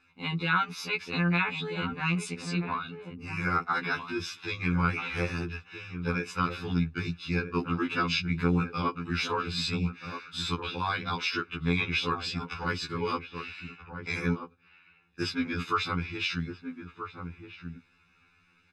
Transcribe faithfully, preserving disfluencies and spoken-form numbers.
and down six internationally at nine sixty-one. Yeah, I got this thing in my head that it's not fully baked yet, but the rig count should be going up, and you're starting to see supply outstrip demand. You're starting to see the price go up, and this may be the first time in history. This may be the first time in history.